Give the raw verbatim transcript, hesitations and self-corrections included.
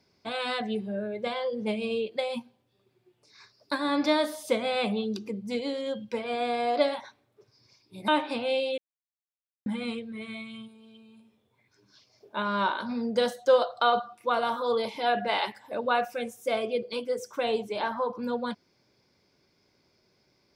Have you heard that lately? I'm just saying you could do better. And I hate me. Uh, just throw up while I hold her hair back. Her white friend said, "You niggas crazy. I hope no one."